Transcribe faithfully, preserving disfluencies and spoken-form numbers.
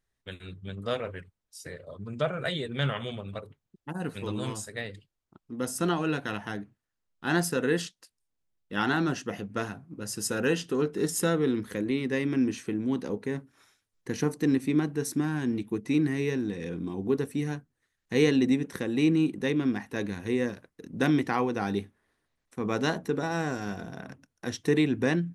من من ضرر الس- من ضرر اي ادمان عموما برضه، عارف من ضمنهم والله. السجاير. بس انا اقول لك على حاجة، انا سرشت، يعني انا مش بحبها بس سرشت قلت ايه السبب اللي مخليني دايما مش في المود او كده. اكتشفت ان في مادة اسمها النيكوتين هي اللي موجودة فيها، هي اللي دي بتخليني دايما محتاجها، هي دم اتعود عليها. فبدأت بقى اشتري البان،